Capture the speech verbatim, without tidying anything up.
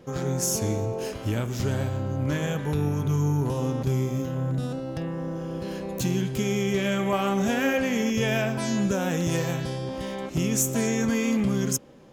Божий син, я вже не буду один, тільки Євангеліє дає істинний мир.